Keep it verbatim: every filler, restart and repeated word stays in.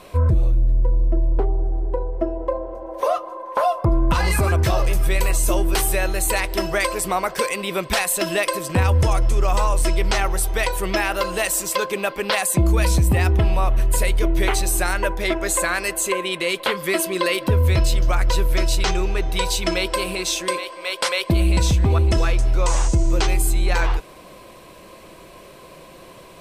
Overzealous, acting reckless. Mama couldn't even pass electives. Now walk through the halls and get mad respect from adolescents, looking up and asking questions. Dap them up, take a picture, sign the paper, sign a titty. They convinced me, late Da Vinci, rock Da Vinci, new Medici, making history, make, make, making history. White gold, Balenciaga.